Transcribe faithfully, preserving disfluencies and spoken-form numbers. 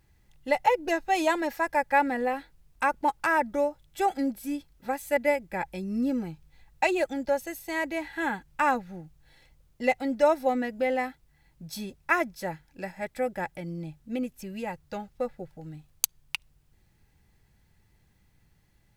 Le egbe ƒe yamefakaka me la, akpɔ aɖo tso ŋdi va se ɖe ga enyi me eye ŋdɔ sesẽ aɖe hã aʋu. Le ŋdɔ vɔ megbe la, dzi adza le ɣetrɔ ga ene miniti wuiatɔ̃ ƒe ƒoƒo me.